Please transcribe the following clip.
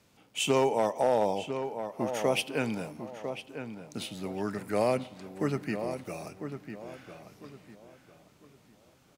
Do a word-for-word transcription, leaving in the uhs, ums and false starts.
So are all so are who all trust in them. Who trust in them. This is the word of God for the people of God. For the people of God.